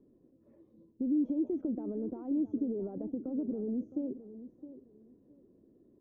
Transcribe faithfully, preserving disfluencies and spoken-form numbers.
De Vincenzi ascoltava il notaio e si chiedeva da che cosa provenisse